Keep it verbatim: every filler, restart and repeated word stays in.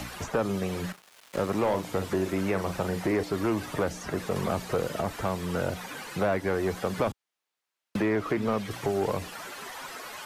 ställning överlag för att bli V M, att han inte är så ruthless liksom, att, att han äh, vägrar ge upp en plats. Det är skillnad på